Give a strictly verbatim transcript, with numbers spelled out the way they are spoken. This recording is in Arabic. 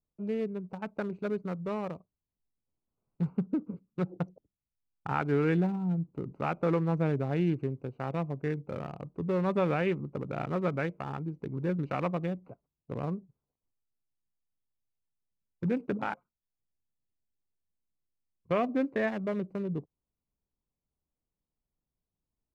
ليه ده انت حتى مش لابس نضاره. قعد يقول لي لا انت، قعدت اقول لهم نظري ضعيف، انت مش عارفك انت، قلت له نظري ضعيف، انت بدأ نظري ضعيف عندي استجماديات مش عارفك انت. تمام. فضلت بقى، فضلت قاعد بقى مستني الدكتور.